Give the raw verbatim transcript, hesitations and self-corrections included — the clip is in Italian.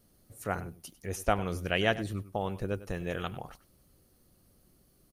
Franti restavano sdraiati sul ponte ad attendere la morte.